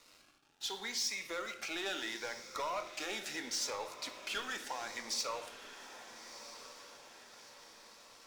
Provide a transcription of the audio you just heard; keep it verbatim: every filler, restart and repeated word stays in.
So we see very clearly that God gave himself to purify himself